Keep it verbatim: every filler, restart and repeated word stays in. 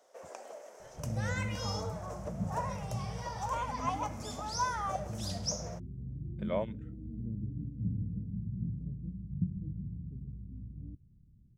العمر